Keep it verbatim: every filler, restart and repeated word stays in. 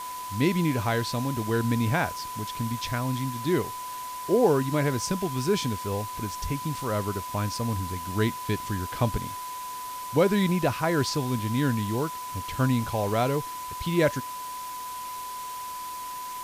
Maybe you need to hire someone to wear many hats, which can be challenging to do. Or you might have a simple position to fill, but it's taking forever to find someone who's a great fit for your company. Whether you need to hire a civil engineer in New York, an attorney in Colorado, a pediatric